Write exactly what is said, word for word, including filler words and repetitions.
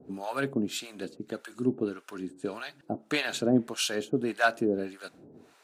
muovere con i sindaci, capigruppo dell'opposizione, appena sarà in possesso dei dati della rilevazione